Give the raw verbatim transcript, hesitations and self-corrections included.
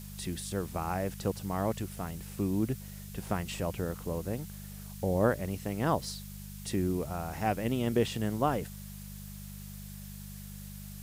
to survive till tomorrow, to find food, to find shelter or clothing, or anything else, to uh, have any ambition in life.